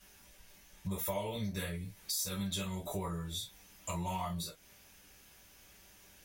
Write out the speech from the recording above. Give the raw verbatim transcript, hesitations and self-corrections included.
The following day, seven general quarters alarms